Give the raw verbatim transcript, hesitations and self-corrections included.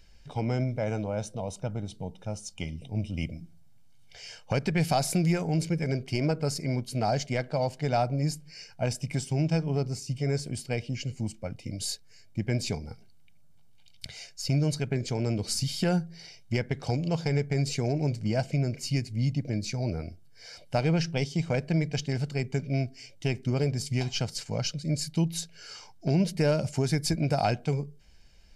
Willkommen bei einer neuesten Ausgabe des Podcasts Geld und Leben. Heute befassen wir uns mit einem Thema, das emotional stärker aufgeladen ist als die Gesundheit oder der Sieg eines österreichischen Fußballteams, die Pensionen. Sind unsere Pensionen noch sicher? Wer bekommt noch eine Pension und wer finanziert wie die Pensionen? Darüber spreche ich heute mit der stellvertretenden Direktorin des Wirtschaftsforschungsinstituts und der Vorsitzenden der